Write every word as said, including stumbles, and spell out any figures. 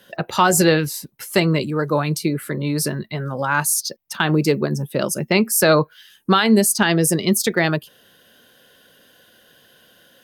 a positive thing that you were going to for news in, in the last time we did Wins and Fails, I think. So mine this time is an Instagram account.